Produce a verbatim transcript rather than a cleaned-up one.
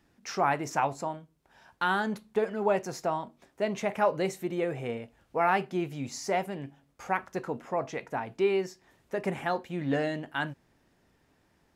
try this out on? And don't know where to start? Then check out this video here where I give you seven practical project ideas that can help you learn and